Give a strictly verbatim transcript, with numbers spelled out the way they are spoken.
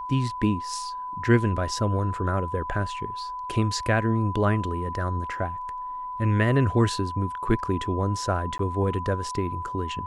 These beasts, driven by someone from out of their pastures, came scattering blindly adown the track, and men and horses moved quickly to one side to avoid a devastating collision.